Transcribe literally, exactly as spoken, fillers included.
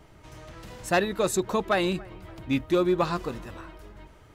शारीरिक सुख पाई द्वितीय विवाह करदेला।